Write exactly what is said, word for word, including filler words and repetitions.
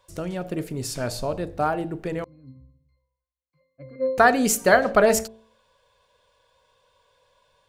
Então em alta definição é só o detalhe do pneu. O detalhe externo parece que